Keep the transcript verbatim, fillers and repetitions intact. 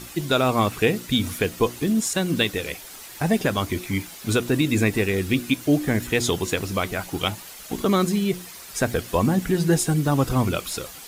dollars en frais, puis vous ne faites pas une scène d'intérêt. Avec la Banque Q, vous obtenez des intérêts élevés et aucun frais sur vos services bancaires courants. Autrement dit, ça fait pas mal plus de scènes dans votre enveloppe, ça.